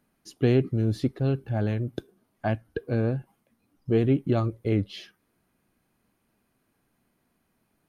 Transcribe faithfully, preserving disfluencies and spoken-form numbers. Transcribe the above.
He displayed musical talent at a very young age.